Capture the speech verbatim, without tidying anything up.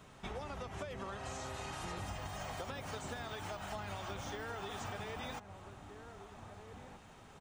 One of the favorites to make the Stanley Cup final this year, these Canadians.